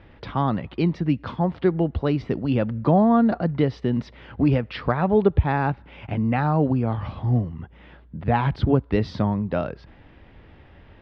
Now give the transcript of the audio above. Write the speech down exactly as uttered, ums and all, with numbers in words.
tonic, into the comfortable place that we have gone a distance, we have traveled a path, and now we are home. That's what this song does.